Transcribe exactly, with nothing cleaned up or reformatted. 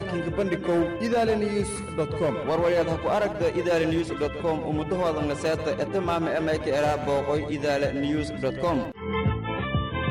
bandhikow idaalia news dot com warwayada ku aragta idaalia news dot com umudahooda naseeta etamaama M K era booqoy idaalia news dot com